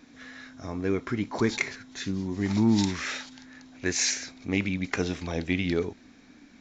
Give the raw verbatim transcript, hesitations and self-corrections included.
Um, they were pretty quick to remove this, maybe because of my video.